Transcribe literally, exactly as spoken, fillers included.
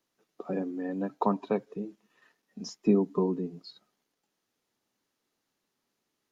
by Amana Contracting and Steel Buildings.